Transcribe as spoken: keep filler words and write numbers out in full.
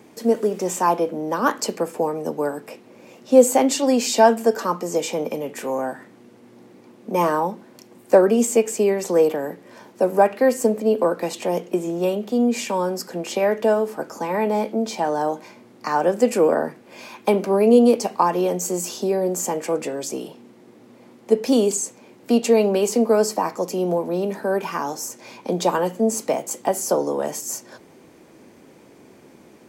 ultimately decided not to perform the work, he essentially shoved the composition in a drawer. Now, thirty-six years later, the Rutgers Symphony Orchestra is yanking Schon's concerto for clarinet and cello out of the drawer and bringing it to audiences here in Central Jersey. The piece, featuring Mason Gross faculty Maureen Hurd House and Jonathan Spitz as soloists,